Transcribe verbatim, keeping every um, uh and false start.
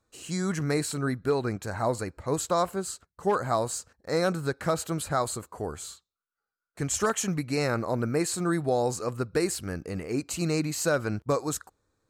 huge masonry building to house a post office, courthouse, and the customs house, of course. Construction began on the masonry walls of the basement in eighteen eighty-seven, but was